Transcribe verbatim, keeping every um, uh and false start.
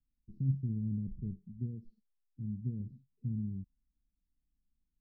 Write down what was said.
essentially wind up with this and this counting as